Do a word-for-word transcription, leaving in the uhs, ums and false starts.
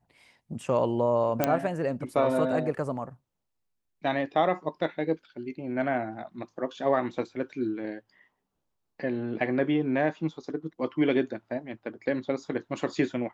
ان شاء الله. ف... مش عارف هينزل امتى ف... بصراحه، بس هو اتاجل كذا مره. يعني تعرف اكتر حاجه بتخليني ان انا ما اتفرجش قوي على المسلسلات ال... الاجنبي، انها في مسلسلات بتبقى طويله جدا، فاهم؟ يعني انت بتلاقي مسلسل اتناشر سيزون